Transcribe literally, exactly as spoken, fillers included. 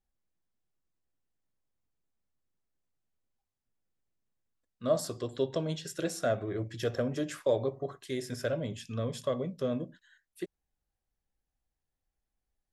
Nossa, eu tô totalmente estressado. Eu pedi até um dia de folga porque, sinceramente, não estou aguentando